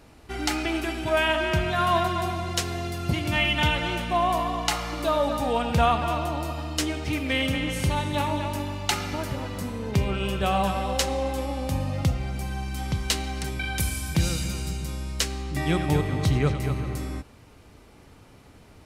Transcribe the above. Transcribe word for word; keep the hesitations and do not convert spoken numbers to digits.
Mình đừng quen nhau thì ngày nay có đâu buồn đau, nhưng khi mình xa nhau có đâu buồn đau. Nhớ, nhớ một chiều